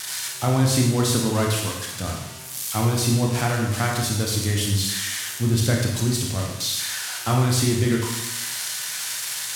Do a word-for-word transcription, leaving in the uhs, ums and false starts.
I want to see more civil rights work done. I want to see more pattern and practice investigations with respect to police departments. I want to see a bigger